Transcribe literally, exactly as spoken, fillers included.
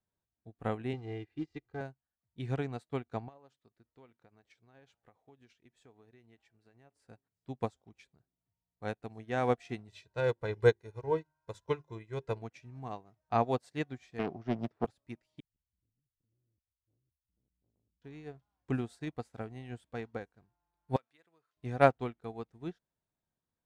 управление и физика. Игры настолько мало, что ты только начинаешь, проходишь, и все, в игре нечем заняться, тупо скучно. Поэтому я вообще не считаю Payback игрой, поскольку ее там очень мало. А вот следующая уже Need for Speed Heat. Плюсы по сравнению с Payback'ом. Во-первых, игра только вот вышла.